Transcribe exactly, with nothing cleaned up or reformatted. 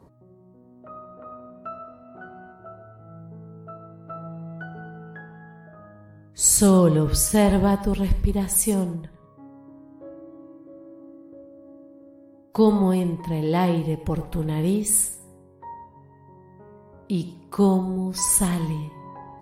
Solo observa tu respiración, cómo entra el aire por tu nariz y cómo sale.